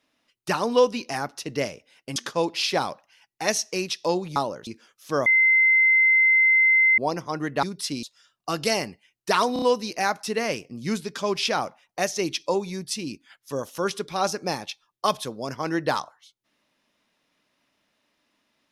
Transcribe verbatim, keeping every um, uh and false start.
Download the app today and code SHOUT, S H O U, for a one hundred dollars U T. Again, download the app today and use the code SHOUT, S H O U T, for a first deposit match up to one hundred dollars.